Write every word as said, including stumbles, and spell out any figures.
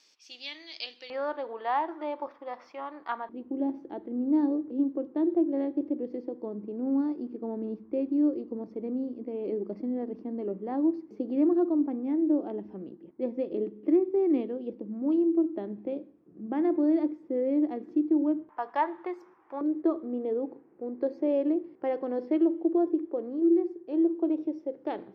Si bien el periodo regular de postulación a matrículas ha terminado, es importante aclarar que este proceso continúa y que como Ministerio y como Seremi de Educación en la región de Los Lagos seguiremos acompañando a las familias. Desde el tres de enero, y esto es muy importante, van a poder acceder al sitio web vacantes punto mineduc punto c l para conocer los cupos disponibles en los colegios cercanos.